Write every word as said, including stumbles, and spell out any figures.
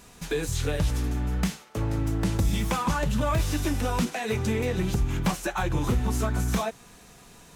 ist recht. Die Wahrheit leuchtet im blauen L E D-Licht. Was der Algorithmus sagt, das treibt